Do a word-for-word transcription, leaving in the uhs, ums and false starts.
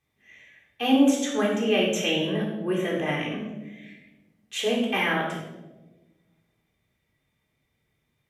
End twenty eighteen with a bang. Check out